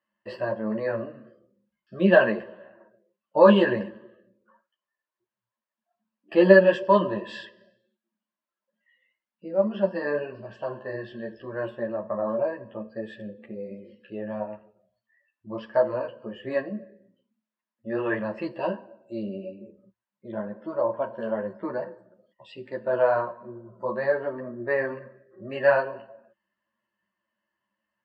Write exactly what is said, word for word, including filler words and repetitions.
esta reunión, mírale, óyele. ¿Qué le respondes? Y vamos a hacer bastantes lecturas de la palabra, entonces el que quiera buscarlas, pues bien, yo doy la cita y, y la lectura o parte de la lectura. Así que para poder ver, mirar